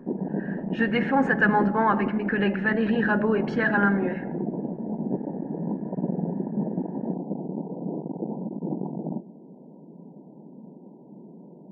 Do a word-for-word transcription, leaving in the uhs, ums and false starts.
Je défends cet amendement avec mes collègues Valérie Rabault et Pierre-Alain Muet.